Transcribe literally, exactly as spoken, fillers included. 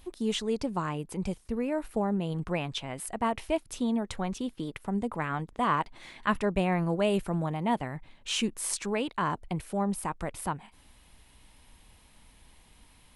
usually divides into three or four main branches about fifteen or twenty feet from the ground that, after bearing away from one another, shoot straight up and form separate summits.